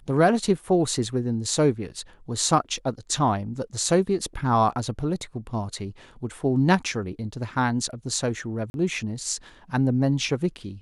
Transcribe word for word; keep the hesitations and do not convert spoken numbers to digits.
The relative forces within the Soviets were such at the time that the Soviets' power as a political party would fall naturally into the hands of the Social Revolutionists and the Mensheviki.